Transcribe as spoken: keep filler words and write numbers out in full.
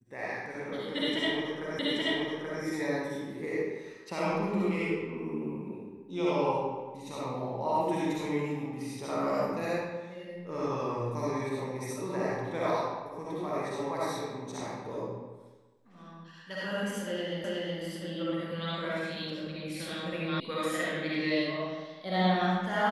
Beh, per per perché c'è molte tradiz c'è molte tradizioni antiche. C'è un punto che, mhmm, io diciamo ho avuto diciamo i miei dubbi sinceramente, uhm, quando diciamo mi è stato detto, però a quanto pare diciamo qua c'è stato un concerto. Da quello che so delle, delle superiori, perché non ho ancora finito, quindi sono ancora in, quello sarebbe il Medioevo, era nata